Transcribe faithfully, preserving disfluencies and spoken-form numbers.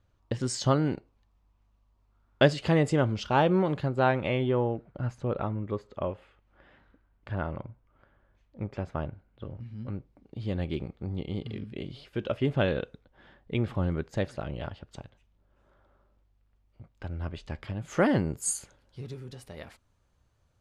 es ist schon, also ich kann jetzt jemandem schreiben und kann sagen, ey, yo, hast du heute Abend Lust auf, keine Ahnung, ein Glas Wein, so, mhm. und hier in der Gegend. Ich würde auf jeden Fall, irgendeine Freundin würde safe sagen, ja, ich habe Zeit. Dann habe ich da keine Friends. Ja, du würdest da ja